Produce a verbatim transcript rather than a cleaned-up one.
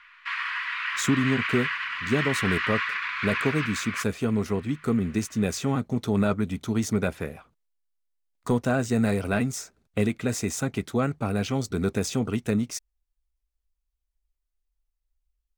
Soulignons que, bien dans son époque, la Corée du Sud s'affirme aujourd'hui comme une destination incontournable du tourisme d'affaires. Quant à Asiana Airlines, elle est classée cinq étoiles par l'agence de notation britannique